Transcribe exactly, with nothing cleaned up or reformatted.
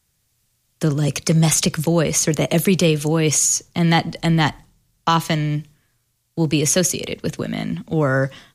the like domestic voice or the everyday voice, and that and that often will be associated with women, or